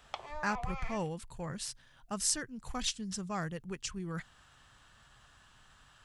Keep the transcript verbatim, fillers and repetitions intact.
apropos, of course, of certain questions of art at which we were